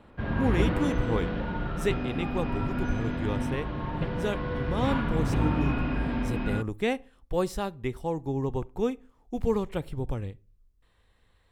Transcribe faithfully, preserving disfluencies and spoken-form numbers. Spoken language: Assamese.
মোৰ এইটোৱেই ভয় যে এনেকুৱা বহুতো ভাৰতীয় আছে যাৰ ইমান পইচাৰ লোভ যে তেওঁলোকে পইচাক দেশৰ গৌৰৱতকৈ ওপৰত ৰাখিব পাৰে।